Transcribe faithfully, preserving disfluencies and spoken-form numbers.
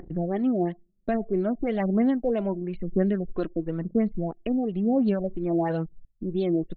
ciudadanía para que no se alarmen ante la movilización de los cuerpos de emergencia en el día y hora señalados, y bien,